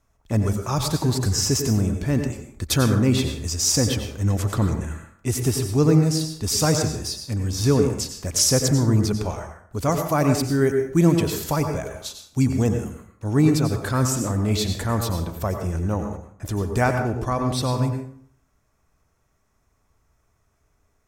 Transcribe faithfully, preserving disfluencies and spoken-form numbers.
And with obstacles consistently impending, determination is essential in overcoming them. It's this willingness, decisiveness, and resilience that sets Marines apart. With our fighting spirit, we don't just fight battles, we win them. Marines are the constant our nation counts on to fight the unknown, and through adaptable problem solving,